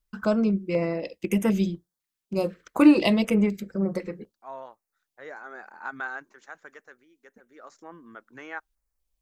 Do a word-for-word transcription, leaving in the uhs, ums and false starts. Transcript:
فكرني ب- بجاتا في. بجد كل الاماكن دي بتفكرني بجاتا في. اه، هي اما, أما انت مش عارفه، جاتا في جاتا في اصلا مبنيه